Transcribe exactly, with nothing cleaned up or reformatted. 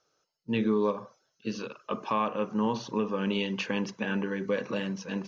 Negula is a part of North Livonian transboundary wetlands and